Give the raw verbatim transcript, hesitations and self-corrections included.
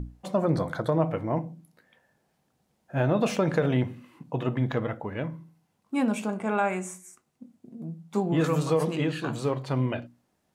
Mocna wędzonka, to na pewno. No do szlenkerli odrobinkę brakuje. Nie no, szlenkerla jest dużo jest, wzor, jest wzorcem met.